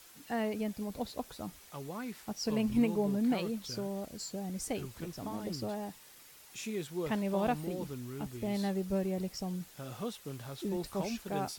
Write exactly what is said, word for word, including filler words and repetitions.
är gentemot oss också. Att så länge ni går med mig så, så är ni safe. Liksom. Eller så är, kan ni vara fri. Att det är när vi börjar liksom utforska